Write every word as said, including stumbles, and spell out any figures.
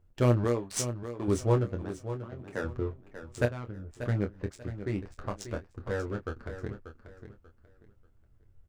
John Rose, John Rose, who was one of them as one of them caribou, set out in the spring of sixty-three to prospect the Bear River country.